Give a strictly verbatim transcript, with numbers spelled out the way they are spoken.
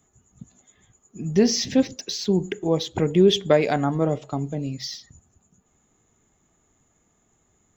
This fifth suit was produced by a number of companies.